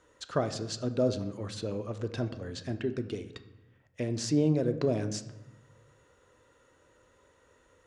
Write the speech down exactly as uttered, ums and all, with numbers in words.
crisis, a dozen or so of the Templars entered the gate, and seeing at a glance